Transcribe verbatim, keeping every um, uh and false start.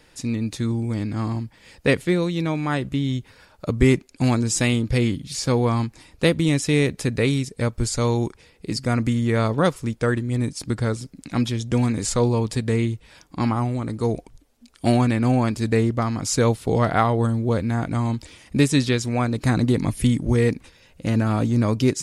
listening to and um, that feel, you know, might be a bit on the same page. So um, that being said, today's episode is going to be uh, roughly thirty minutes because I'm just doing it solo today. Um, I don't want to go on and on today by myself for an hour and whatnot. Um, this is just one to kind of get my feet wet and, uh, you know, get